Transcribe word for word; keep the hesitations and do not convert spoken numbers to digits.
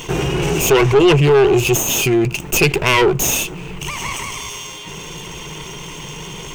So our goal here is just to take out